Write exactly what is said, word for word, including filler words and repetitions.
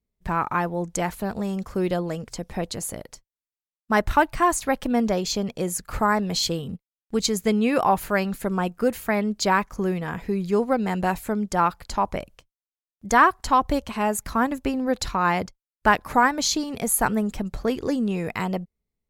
I will definitely include a link to purchase it. My podcast recommendation is Crime Machine, which is the new offering from my good friend Jack Luna, who you'll remember from Dark Topic. Dark Topic has kind of been retired, but Crime Machine is something completely new and a